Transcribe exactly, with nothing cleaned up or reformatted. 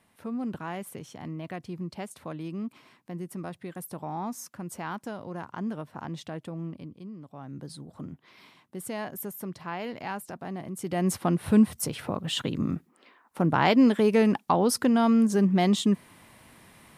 fünfunddreißig einen negativen Test vorlegen, wenn sie zum Beispiel Restaurants, Konzerte oder andere Veranstaltungen in Innenräumen besuchen. Bisher ist es zum Teil erst ab einer Inzidenz von fünfzig vorgeschrieben. Von beiden Regeln ausgenommen sind Menschen